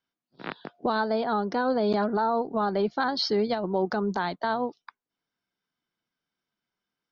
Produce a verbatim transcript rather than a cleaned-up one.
話你戇鳩你又嬲，話你番薯又無咁大兜